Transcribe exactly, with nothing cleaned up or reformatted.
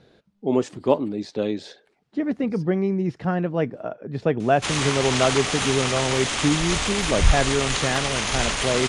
almost forgotten these days. Do you ever think of bringing these kind of like uh, just like lessons and little nuggets that you learned on the way to YouTube, like have your own channel and kind of play